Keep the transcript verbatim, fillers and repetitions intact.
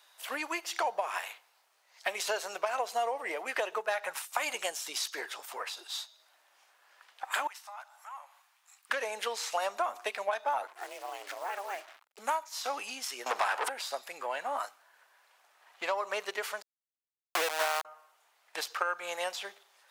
Three weeks go by. And he says, and the battle's not over yet. We've got to go back and fight against these spiritual forces. I always thought, oh, good angels, slam dunk. They can wipe out an evil angel right away. Not so easy in the Bible. There's something going on. You know what made the difference in uh, this prayer being answered?